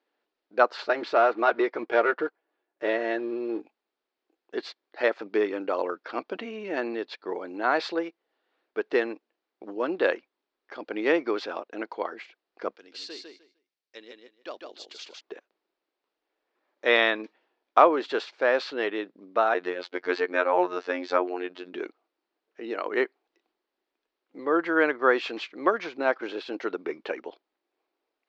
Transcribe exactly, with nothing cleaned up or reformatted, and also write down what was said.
about the same size, might be a competitor, and it's half a billion dollar company and it's growing nicely. But then one day, Company A goes out and acquires Company C, and it, it doubles just like that. And I was just fascinated by this because it met all of the things I wanted to do. You know, it, merger integrations, mergers and acquisitions are the big table.